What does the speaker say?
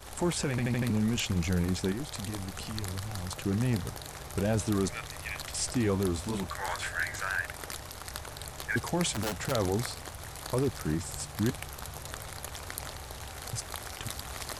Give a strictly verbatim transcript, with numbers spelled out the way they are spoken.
For setting their mission journeys, they used to give the key of the house to a neighbor, but as there was nothing yet to steal, there was little cause for anxiety. In the course of their travels, other priests